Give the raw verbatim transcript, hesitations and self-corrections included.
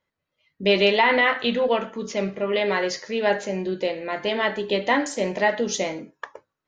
Bere lana hiru gorputzen problema deskribatzen duten matematiketan zentratu zen.